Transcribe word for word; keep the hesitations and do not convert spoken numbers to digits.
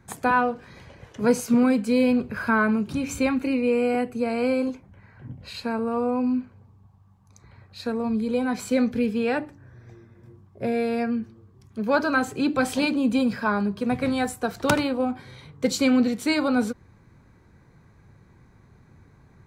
Стал восьмой день Хануки. Всем привет, Яэль, шалом, шалом, Елена, всем привет. Эм, вот у нас и последний день Хануки, наконец-то, в Торе его, точнее, мудрецы его называют.